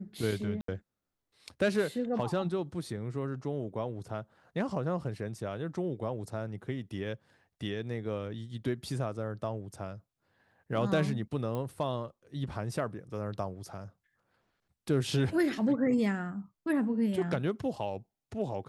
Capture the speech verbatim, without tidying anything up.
对对对，但是好像就不行，说是中午管午餐，你看好像很神奇啊，就是中午管午餐，你可以叠叠那个一一堆披萨在那儿当午餐，然后但是你不能放一盘馅饼在那儿当午餐，就是为啥不可以啊？为啥不可以啊？就感觉不好不好